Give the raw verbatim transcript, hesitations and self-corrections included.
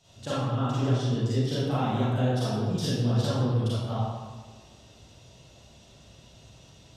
教堂啊，就像是人间蒸发一样，大概找了一整晚上都没有找到。